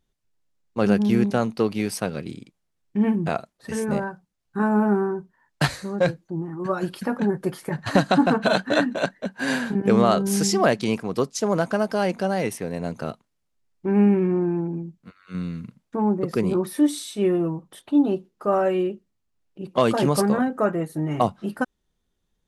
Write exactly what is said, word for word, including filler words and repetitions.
まあ、だから牛うん、タンと牛下がりうん。がですね。それは、ああ、そうですね。うわ、行きたくなってきた。うーでもまあ、寿司もん、焼肉もどっちもなかなか行かないですよね、なんか。うーん。うん。そうですね。特に、お寿司を月にいっかい行くあ、行か行きますか？かないかですね。あ、行か